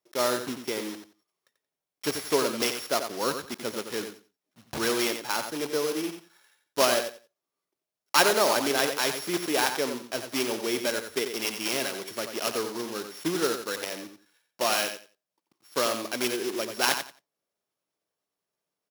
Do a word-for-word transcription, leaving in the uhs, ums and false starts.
guard who can just sort of make stuff work because of his brilliant passing ability. But I don't know. I mean, I, I see Siakam as being a way better fit in Indiana, which is like the other rumored suitor for him. But from, I mean, like Zach